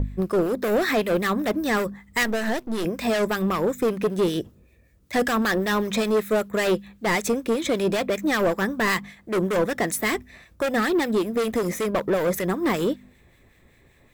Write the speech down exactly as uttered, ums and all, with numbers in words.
Củ Tố hay nổi nóng đánh nhau, Amber Heard diễn theo văn mẫu phim kinh dị. Theo con mặn nông Jennifer Grey đã chứng kiến Johnny Depp đánh nhau ở quán bar, đụng độ với cảnh sát. Cô nói nam diễn viên thường xuyên bộc lộ sự nóng nảy.